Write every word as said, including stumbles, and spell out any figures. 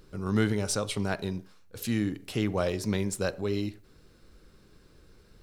And removing ourselves from that in a few key ways means that we